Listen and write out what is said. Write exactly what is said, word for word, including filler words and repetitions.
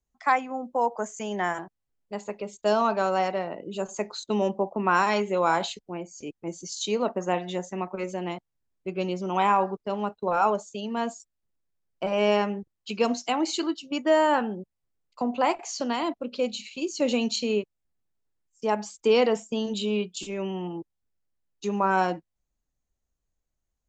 caiu um pouco, assim, na, nessa questão. A galera já se acostumou um pouco mais, eu acho, com esse, com esse estilo, apesar de já ser uma coisa, né? Veganismo não é algo tão atual, assim, mas, é, digamos, é um estilo de vida complexo, né? Porque é difícil a gente se abster, assim, de, de, um, de uma...